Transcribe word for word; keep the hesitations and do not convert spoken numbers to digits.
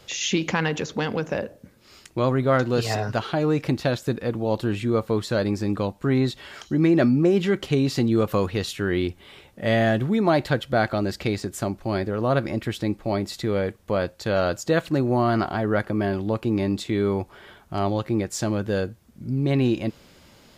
she kind of just went with it. Well, regardless, yeah. the highly contested Ed Walters U F O sightings in Gulf Breeze remain a major case in U F O history, and we might touch back on this case at some point. There are a lot of interesting points to it, but uh, it's definitely one I recommend looking into, um, looking at some of the many... In-